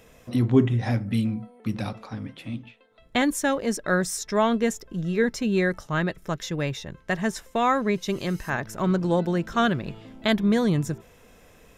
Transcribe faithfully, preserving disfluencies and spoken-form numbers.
It would have been without climate change. And so is Earth's strongest year-to-year climate fluctuation that has far-reaching impacts on the global economy and millions of